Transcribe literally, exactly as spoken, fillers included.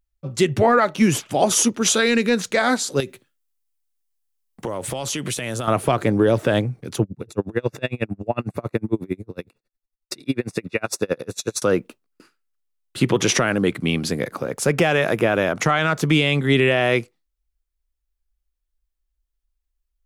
Did Bardock use false Super Saiyan against Gas? Like, bro, false Super Saiyan is not a fucking real thing. It's a it's a real thing in one fucking movie. Like, to even suggest it, it's just like people just trying to make memes and get clicks. I get it. I get it. I'm trying not to be angry today.